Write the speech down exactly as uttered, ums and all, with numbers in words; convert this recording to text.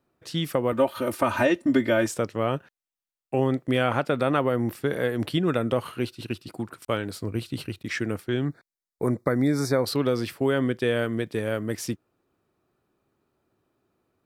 tief, aber doch äh, verhalten begeistert war. Und mir hat er dann aber im, Fi- äh, im Kino dann doch richtig, richtig gut gefallen. Das ist ein richtig, richtig schöner Film. Und bei mir ist es ja auch so, dass ich vorher mit der, mit der Mexikanerin